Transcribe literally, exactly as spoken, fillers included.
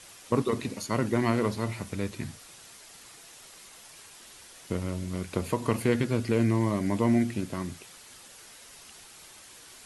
برضو اكيد اسعار الجامعه غير اسعار الحفلات يعني. فتفكر فيها كده هتلاقي ان هو الموضوع ممكن يتعمل.